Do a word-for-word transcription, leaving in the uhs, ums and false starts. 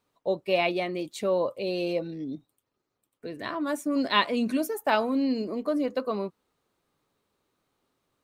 o que hayan hecho, eh, pues nada más un, ah, incluso hasta un, un concierto como